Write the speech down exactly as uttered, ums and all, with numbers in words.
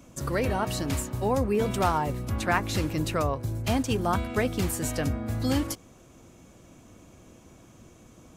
Great options: four-wheel drive, traction control, anti-lock braking system, Bluetooth.